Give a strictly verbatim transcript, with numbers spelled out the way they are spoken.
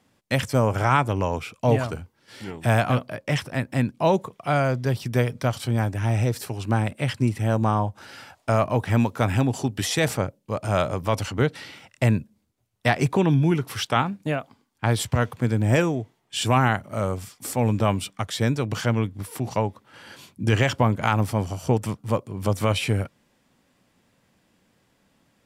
echt wel radeloos oogde. Ja. Ja. Uh, echt, en, en ook uh, dat je de, dacht van ja, hij heeft volgens mij echt niet helemaal, uh, ook helemaal kan helemaal goed beseffen uh, wat er gebeurt. En ja, ik kon hem moeilijk verstaan. Ja. Hij sprak met een heel zwaar uh, Volendams accent. Op een gegeven moment vroeg ook de rechtbank aan hem van, god, wat, wat was je